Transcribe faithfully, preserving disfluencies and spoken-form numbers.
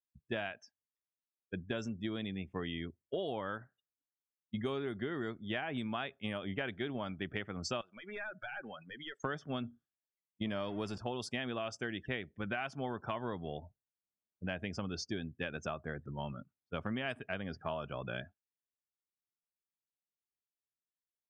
that that doesn't do anything for you, or you go to a guru. Yeah, you might, you know, you got a good one, they pay for themselves. Maybe you had a bad one. Maybe your first one, you know, was a total scam. You lost thirty K, but that's more recoverable than I think some of the student debt that's out there at the moment. So for me, I, th- I think it's college all day.